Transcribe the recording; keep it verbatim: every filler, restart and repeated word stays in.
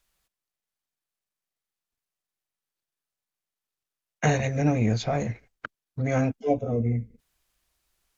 Eh, nemmeno io, sai, mi mancava proprio.